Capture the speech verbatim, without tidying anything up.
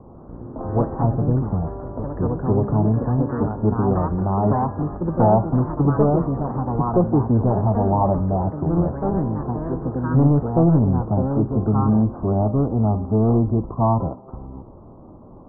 What type of implant? Silicone implant just give you a nice softness to the breast, especially if you don't have a lot of natural breast. Then there's Methonium implants, which have been used forever and are very good products.